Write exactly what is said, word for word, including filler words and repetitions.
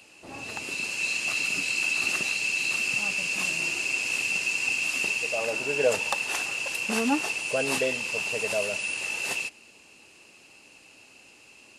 Ketawa juga kira. Mana? One bell of ketawa.